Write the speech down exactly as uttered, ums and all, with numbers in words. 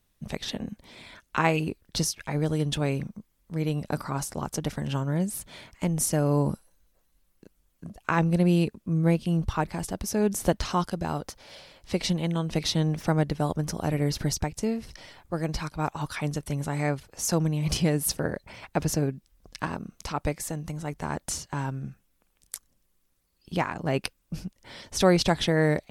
fiction. I just, I really enjoy reading across lots of different genres. And so I'm going to be making podcast episodes that talk about fiction and nonfiction from a developmental editor's perspective. We're going to talk about all kinds of things. I have so many ideas for episode um, topics and things like that. Um, yeah, like story structure